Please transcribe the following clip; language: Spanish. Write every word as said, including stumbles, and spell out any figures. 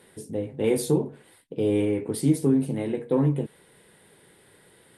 de, de eso. Eh, pues sí, estudio ingeniería electrónica.